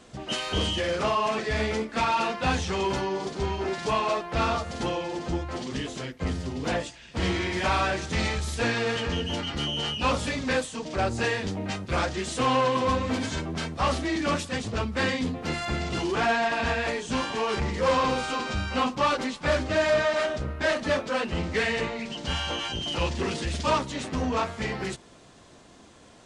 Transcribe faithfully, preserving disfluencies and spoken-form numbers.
De herói em cada jogo, Botafogo, por isso é que tu és e has de ser nosso imenso prazer. Tradições aos milhões tens também, tu és o glorioso, não podes perder, perder pra ninguém. Noutros esportes tua fibra